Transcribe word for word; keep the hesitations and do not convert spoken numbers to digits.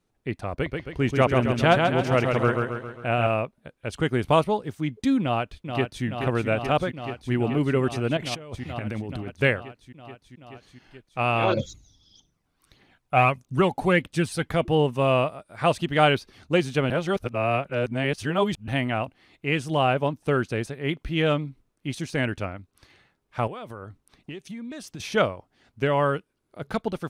a topic, please drop it in the chat and we'll try to cover it uh, as quickly as possible. If we do not get to cover that topic, we will move it over to the next show and then we'll do it there. Um, uh, real quick, just a couple of uh, housekeeping items. Ladies and gentlemen, uh, you know we should hang out is live on Thursdays at eight p.m. Eastern Standard Time. However, if you miss the show, there are a couple different